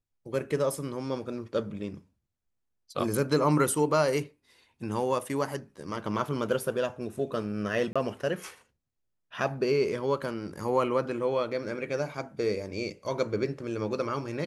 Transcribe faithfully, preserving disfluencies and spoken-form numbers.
وغير كده اصلا ان هم ما كانوا متقبلينه. اللي صح. زاد الامر سوء بقى ايه، ان هو في واحد ما كان معاه في المدرسه بيلعب كونغ فو، كان عيل بقى محترف. حب ايه، هو كان هو الواد اللي هو جاي من امريكا ده، حب يعني ايه، اعجب ببنت من اللي موجوده معاهم هناك.